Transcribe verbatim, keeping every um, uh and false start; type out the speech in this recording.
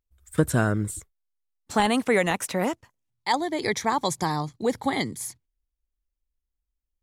for terms. Planning for your next trip? Elevate your travel style with Quince.